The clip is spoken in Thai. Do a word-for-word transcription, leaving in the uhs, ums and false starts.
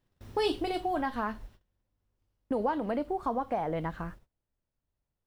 อุ้ยไม่ได้พูดนะคะหนูว่าหนูไม่ได้พูดคำว่าแก่เลยนะคะ